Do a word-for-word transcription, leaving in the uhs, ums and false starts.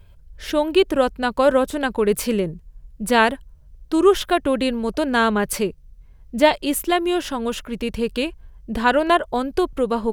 সঙ্গীত রত্নাকর রচনা করেছিলেন, যার তুরুস্কা টোডির মতো নাম আছে, যা ইসলামীয় সংস্কৃতি থেকে ধারণার অন্তঃপ্রবাহকে বোঝায়।